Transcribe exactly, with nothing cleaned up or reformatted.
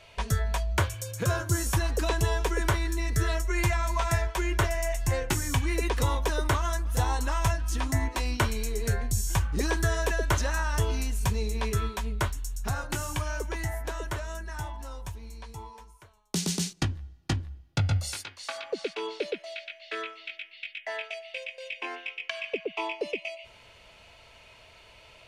Every second, every minute, every hour, every day, every week of the month and all through the year, you know that Jah is near. Have no worries, no, don't have no fears.